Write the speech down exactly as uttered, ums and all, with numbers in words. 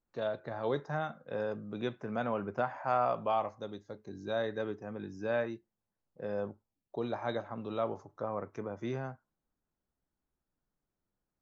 ك- كهوتها، آه، جبت المانوال بتاعها، بعرف ده بيتفك ازاي، ده بيتعمل ازاي. آه، كل حاجة الحمد لله بفكها واركبها فيها.